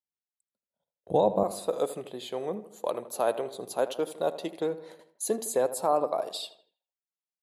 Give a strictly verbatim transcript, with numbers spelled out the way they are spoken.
Rohrbachs Veröffentlichungen, vor allem Zeitungs- und Zeitschriftenartikel, sind sehr zahlreich.